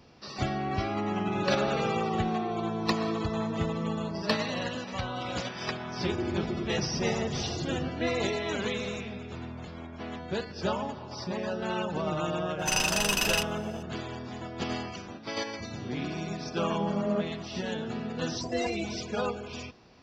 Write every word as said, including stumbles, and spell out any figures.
Take the message to Mary, but don't tell her what I've done. Please don't mention the stagecoach.